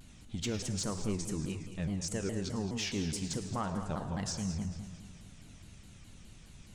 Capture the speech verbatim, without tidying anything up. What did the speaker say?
He dressed himself hastily, and instead of his old shoes he took my without my seeing him.